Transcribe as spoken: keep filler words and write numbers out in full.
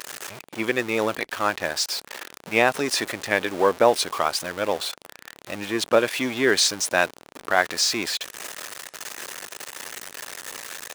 Even in the Olympic contests, the athletes who contended wore belts across their middles, and it is but a few years since that practice ceased.